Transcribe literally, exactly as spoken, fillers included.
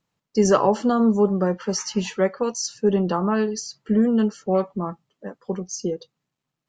Diese Aufnahmen wurden bei Prestige Records für den damals blühenden Folk-Markt produziert.